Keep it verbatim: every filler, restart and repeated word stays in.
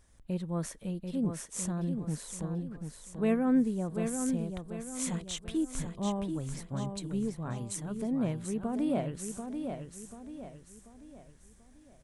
It was a king's son who spoke, whereon the other said, "Such people always want to be wiser than everybody else."